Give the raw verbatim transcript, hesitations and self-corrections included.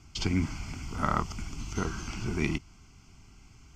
Uh, the